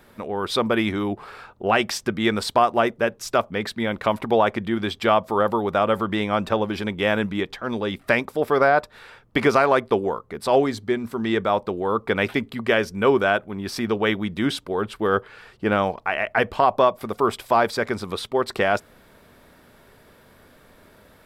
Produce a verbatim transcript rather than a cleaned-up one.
or somebody who likes to be in the spotlight. That stuff makes me uncomfortable. I could do this job forever without ever being on television again and be eternally thankful for that, because I like the work. It's always been for me about the work, and I think you guys know that when you see the way we do sports, where, you know, I, I pop up for the first five seconds of a sportscast.